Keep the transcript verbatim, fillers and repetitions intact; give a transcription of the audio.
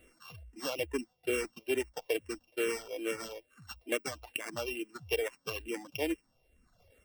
انا كنت في ظروف اخرى، كنت لدى العمليه المذكره اليوم كانت